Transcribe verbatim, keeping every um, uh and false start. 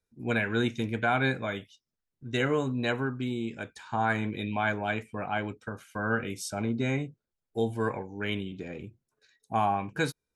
when I really think about it, like there will never be a time in my life where I would prefer a sunny day over a rainy day. Um, because